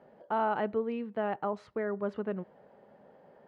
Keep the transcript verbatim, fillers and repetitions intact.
Uh, I believe that Elsewhere was within